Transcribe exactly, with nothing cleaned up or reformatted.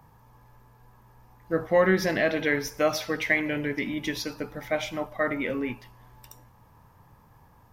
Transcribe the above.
Reporters and editors thus were trained under the aegis of the professional party elite.